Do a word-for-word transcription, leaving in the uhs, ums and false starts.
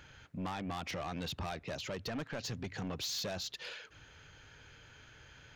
my mantra on this podcast, right? Democrats have become obsessed